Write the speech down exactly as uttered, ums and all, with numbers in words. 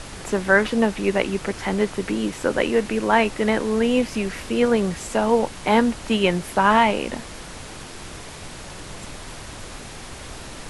It's a version of you that you pretended to be so that you would be liked, and it leaves you feeling so empty inside.